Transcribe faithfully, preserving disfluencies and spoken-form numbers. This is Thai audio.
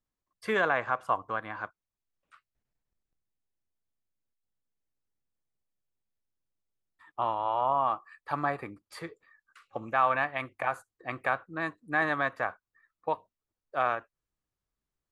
ชื่ออะไรครับสองตัวเนี้ยครับอ๋อทำไมถึงชื่อผมเดานะแองกัสแองกัสน่าน่าจะมาจากพวกเอ่อ